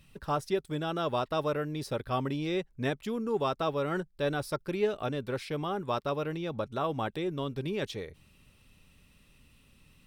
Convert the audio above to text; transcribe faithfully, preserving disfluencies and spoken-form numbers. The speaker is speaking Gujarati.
ખાસિયત વિનાના વાતાવરણની સરખામણીએ નેપચ્યુનનું વાતાવરણ તેના સક્રિય અને દૃશ્યમાન વાતાવરણીય બદલાવ માટે નોંધનીય છે.